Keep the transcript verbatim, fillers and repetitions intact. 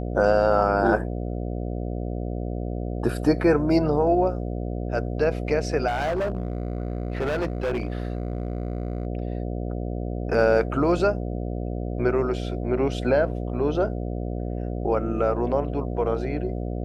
آه تفتكر مين هو هداف كأس العالم خلال التاريخ؟ آه كلوزا، ميروس ميروسلاف كلوزا، ولا رونالدو البرازيلي،